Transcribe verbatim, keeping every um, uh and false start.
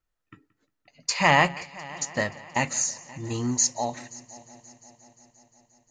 Attack step X means of